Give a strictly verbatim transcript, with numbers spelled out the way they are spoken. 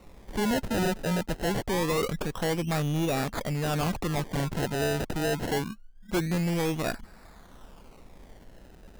Famous members in the professional role is recorded my meetups and run after my phone towards the bringing me over.